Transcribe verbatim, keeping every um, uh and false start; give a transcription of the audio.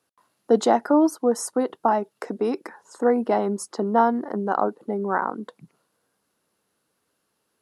The Jackals were swept by Quebec three games to none in the opening round.